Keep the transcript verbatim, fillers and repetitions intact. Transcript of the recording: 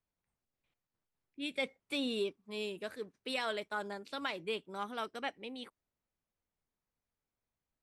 พี่จะจีบนี่ก็คือเปรี้ยวเลยตอนนั้นสมัยเด็กเนาะเราก็แบบไม่มี